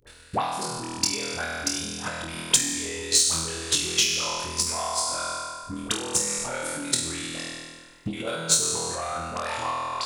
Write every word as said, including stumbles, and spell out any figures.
Dear Mandy had been two years under the tuition of his master, who taught him perfect reading. He learnt the Quran by heart,